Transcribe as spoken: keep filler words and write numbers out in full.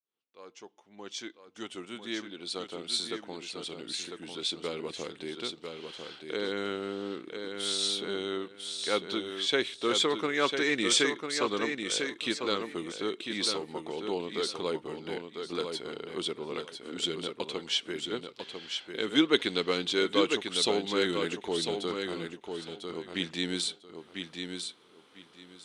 daha çok maçı götürdü maçı diyebiliriz. Zaten götürdü siz de konuştunuz. Hani üçlük yüzdesi berbat haldeydi. Berbat haldeydi. Ee, şey, Dönüşe Bakan'ın yaptığı en iyi şey sanırım en iyi şey Keith Lanford'u iyi savunmak oldu. Onu da Clyburn'e özel olarak üzerine atamış belli. Wilbeck'in de bence daha çok savunmaya yönelik oynadı. Bildiğimiz bildiğimiz